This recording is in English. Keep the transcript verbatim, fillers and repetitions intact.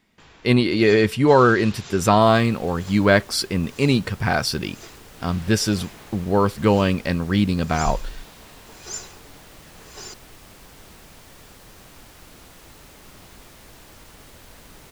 any if you are into design or U X in any capacity, um, this is worth going and reading about.